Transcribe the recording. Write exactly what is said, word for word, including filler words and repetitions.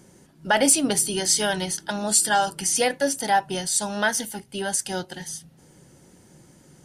Varias investigaciones han mostrado que ciertas terapias son más efectivas que otras.